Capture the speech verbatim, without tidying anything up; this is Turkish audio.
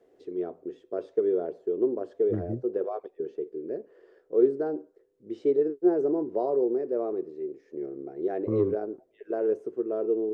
yapmış. Başka bir versiyonun başka bir hayatta devam ediyor şeklinde. O yüzden bir şeylerin her zaman var olmaya devam edeceğini düşünüyorum ben. Yani Hı. evren birler ve sıfırlardan